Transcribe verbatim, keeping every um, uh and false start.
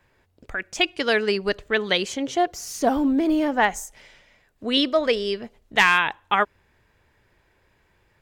particularly with relationships, so many of us, we believe that our